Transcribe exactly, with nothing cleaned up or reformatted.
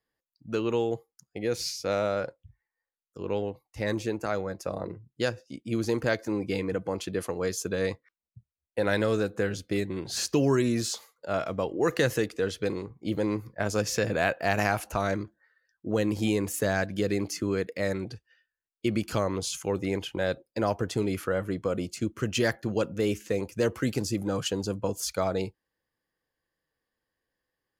the little, I guess, uh, the little tangent I went on. Yeah, he, he was impacting the game in a bunch of different ways today. And I know that there's been stories uh, about work ethic. There's been, even, as I said, at, at halftime, when he and Thad get into it, and it becomes, for the internet, an opportunity for everybody to project what they think, their preconceived notions of both Scottie.